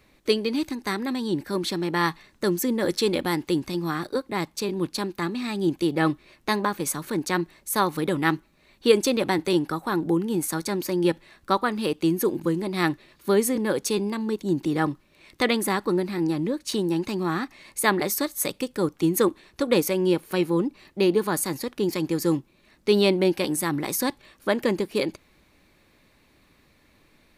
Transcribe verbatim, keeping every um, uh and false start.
Tính đến hết tháng tám năm hai nghìn không trăm hai mươi ba, tổng dư nợ trên địa bàn tỉnh Thanh Hóa ước đạt trên một trăm tám mươi hai nghìn tỷ đồng, tăng ba phẩy sáu phần trăm so với đầu năm. Hiện trên địa bàn tỉnh có khoảng bốn nghìn sáu trăm doanh nghiệp có quan hệ tín dụng với ngân hàng với dư nợ trên năm mươi nghìn tỷ đồng. Theo đánh giá của Ngân hàng Nhà nước chi nhánh Thanh Hóa, giảm lãi suất sẽ kích cầu tín dụng, thúc đẩy doanh nghiệp vay vốn để đưa vào sản xuất kinh doanh tiêu dùng. Tuy nhiên, bên cạnh giảm lãi suất, vẫn cần thực hiện